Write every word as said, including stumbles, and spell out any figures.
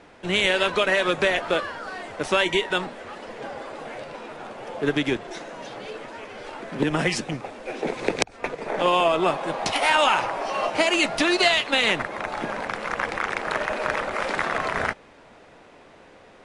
Here, they've got to have a bat, but if they get them, it'll be good. It'll be amazing. Oh, look, the power. How do you do that, man?